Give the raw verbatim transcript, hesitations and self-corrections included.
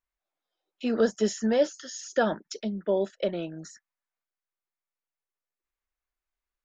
He was dismissed stumped in both innings.